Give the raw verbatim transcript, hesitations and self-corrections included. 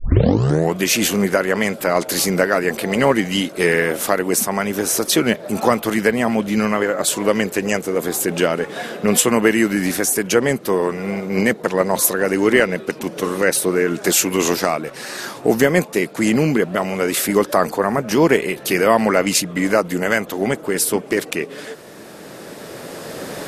Ho deciso unitariamente a altri sindacati, anche minori, di eh, fare questa manifestazione in quanto riteniamo di non avere assolutamente niente da festeggiare. Non sono periodi di festeggiamento né per la nostra categoria né per tutto il resto del tessuto sociale. Ovviamente qui in Umbria abbiamo una difficoltà ancora maggiore e chiedevamo la visibilità di un evento come questo perché